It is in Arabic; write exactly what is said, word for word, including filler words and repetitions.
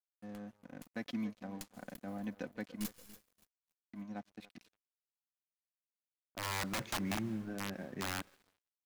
آه، باك يمين. لو لو هنبدأ باك يمين مين يلعب في التشكيل؟ آه، باك يمين، آه،